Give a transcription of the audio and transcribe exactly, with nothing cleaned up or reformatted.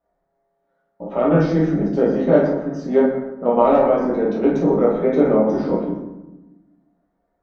Auf Handelsschiffen ist der Sicherheitsoffizier normalerweise der dritte oder vierte nautische Offizier.